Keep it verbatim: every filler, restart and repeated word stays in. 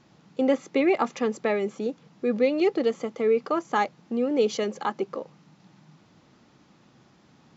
In the spirit of transparency, we bring you to the satirical site New Nation's article.